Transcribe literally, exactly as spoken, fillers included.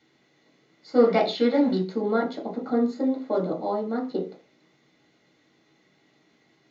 So that shouldn't be too much of a concern for the oil market.